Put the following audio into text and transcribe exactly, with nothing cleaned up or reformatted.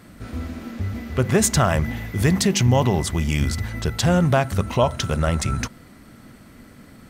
But this time, vintage models were used to turn back the clock to the nineteen twenties.